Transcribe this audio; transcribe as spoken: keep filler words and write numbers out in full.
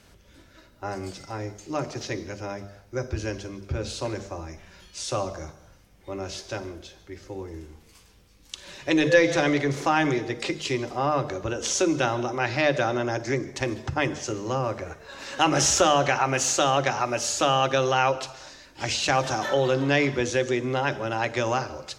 And I like to think that I represent and personify Saga when I stand before you. In the daytime, you can find me at the kitchen Arga, but at sundown, let my hair down and I drink ten pints of lager. I'm a Saga, I'm a Saga, I'm a Saga lout. I shout at all the neighbours every night when I go out.